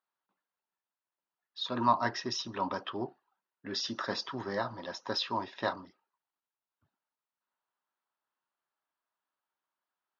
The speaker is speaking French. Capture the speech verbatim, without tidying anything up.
Seulement accessible en bateau, le site reste ouvert mais la station est fermée.